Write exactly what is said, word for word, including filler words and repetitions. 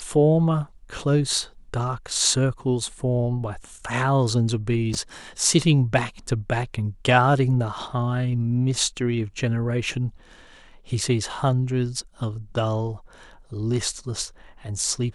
form close dark circles formed by thousands of bees sitting back to back and guarding the high mystery of generation. He sees hundreds of dull, listless and sleep